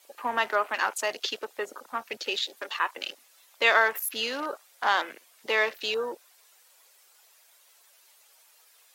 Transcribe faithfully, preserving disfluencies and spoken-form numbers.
pull my girlfriend outside to keep a physical confrontation from happening. There are a few, um, there are a few